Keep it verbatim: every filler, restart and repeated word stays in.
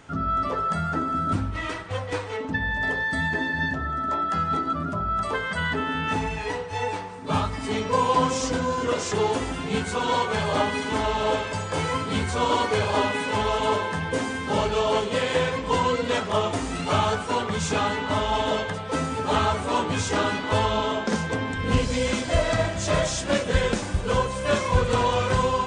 وقتی با شور و شوق بی‌تاب آفتاب بی‌تاب آفتاب بالای قله ها برفا میشن آب برفا میشن آب میبینه چشم دل لطف خدا رو